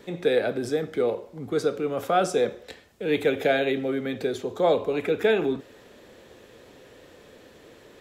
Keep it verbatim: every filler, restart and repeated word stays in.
Ad esempio, in questa prima fase, ricalcare i movimenti del suo corpo. Ricalcare vuol